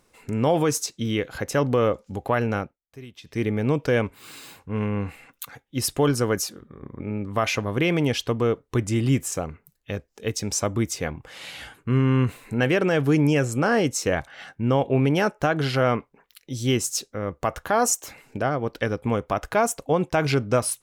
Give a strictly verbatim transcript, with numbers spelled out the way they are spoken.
новость, и хотел бы буквально три-четыре минуты м- использовать вашего времени, чтобы поделиться этим событием. М- наверное, вы не знаете, но у меня также есть э, подкаст, да, вот этот мой подкаст, он также доступен